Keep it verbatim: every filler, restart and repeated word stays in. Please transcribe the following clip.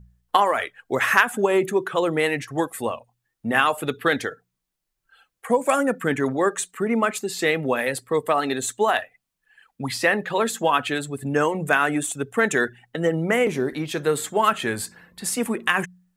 All right, we're halfway to a color-managed workflow. Now for the printer. Profiling a printer works pretty much the same way as profiling a display. We send color swatches with known values to the printer and then measure each of those swatches to see if we actually